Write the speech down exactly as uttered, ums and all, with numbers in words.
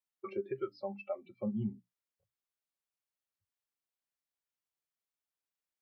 Der Titelsong stammte von ihm.